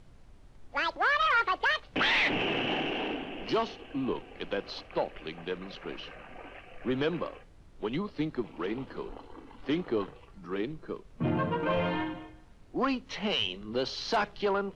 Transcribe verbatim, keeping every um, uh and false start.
Like water off a duck? Just look at that startling demonstration. Remember, when you think of raincoat, think of Draincoat. Retain the succulent